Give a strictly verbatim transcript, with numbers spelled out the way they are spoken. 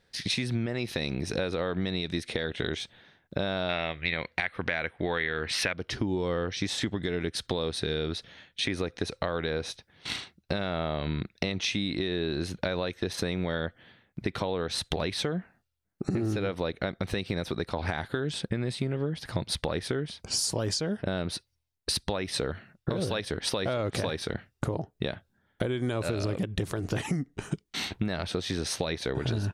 she's many things, as are many of these characters. Um, you know, acrobatic warrior, saboteur. She's super good at explosives. She's like this artist. Um, and she is, I like this thing where they call her a splicer. Mm. Instead of like, I'm thinking that's what they call hackers in this universe. They call them splicers. Slicer? Um, splicer. Or really? Slicer. Slicer. Oh, okay. Slicer. Cool. Yeah. I didn't know if it was uh, like a different thing. No, so she's a slicer, which is